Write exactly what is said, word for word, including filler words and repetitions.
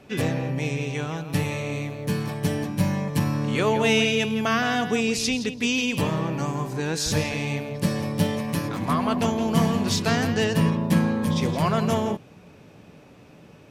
Lend me your name. Your way and my way seem to be one of the same. Now mama don't understand it. She wanna know